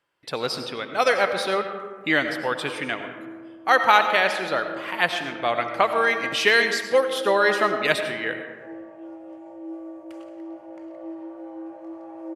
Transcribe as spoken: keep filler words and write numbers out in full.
to listen to another episode here on the Sports History Network. Our podcasters are passionate about uncovering and sharing sports stories from yesteryear.